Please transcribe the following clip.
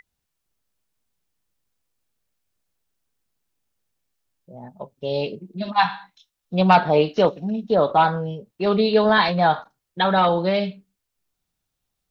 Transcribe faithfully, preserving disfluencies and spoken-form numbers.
Dạ, ok. Nhưng mà nhưng mà thấy kiểu cũng kiểu toàn yêu đi yêu lại nhờ, đau đầu ghê.